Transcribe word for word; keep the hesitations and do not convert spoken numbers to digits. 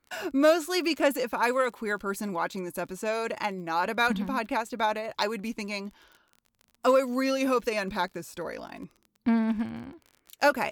Mostly because if I were a queer person watching this episode and not about mm-hmm. to podcast about it, I would be thinking, oh, I really hope they unpack this storyline. Mm-hmm. Okay,